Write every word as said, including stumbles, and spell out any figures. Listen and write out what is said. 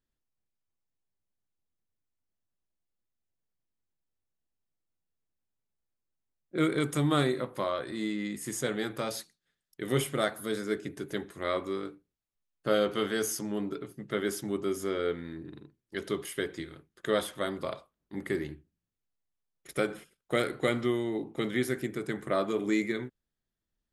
Eu, eu também, opá, e sinceramente acho que eu vou esperar que vejas a quinta temporada para para ver se muda, para ver se mudas a, a tua perspectiva, porque eu acho que vai mudar um bocadinho. Portanto, qua- quando, quando vires a quinta temporada, liga-me